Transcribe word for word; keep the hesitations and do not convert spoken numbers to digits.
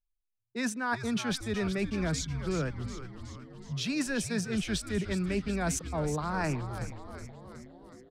is not interested in making us good. Jesus is interested in making us alive.